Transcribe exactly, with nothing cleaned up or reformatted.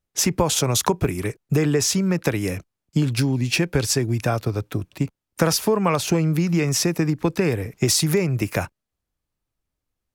si possono scoprire delle simmetrie. Il giudice, perseguitato da tutti, trasforma la sua invidia in sete di potere e si vendica.